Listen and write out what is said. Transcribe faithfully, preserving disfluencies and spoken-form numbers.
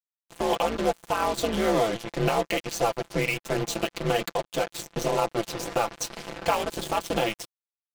For under a thousand euros, you can now get yourself a three D printer that can make objects as elaborate as that. Carl, this is fascinating.